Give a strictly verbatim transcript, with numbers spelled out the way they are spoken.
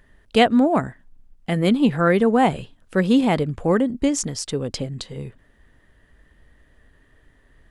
Get more. And then he hurried away, for he had important business to attend to.